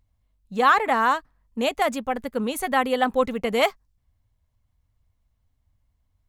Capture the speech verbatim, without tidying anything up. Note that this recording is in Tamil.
யாருடா நேதாஜி படத்துக்கு மீச தாடி எல்லாம் போட்டு விட்டது?